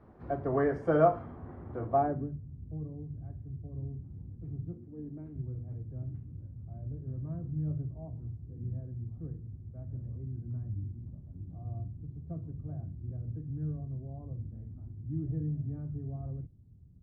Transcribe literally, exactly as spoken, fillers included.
at the way it's set up, the vibrant photos, action photos. This is just the way Emmanuel would have had it done. Uh, it reminds me of his office that he had in Detroit back in the eighties and nineties. Uh, just a touch of class. You got a big mirror on the wall of you hitting Deontay Wilder with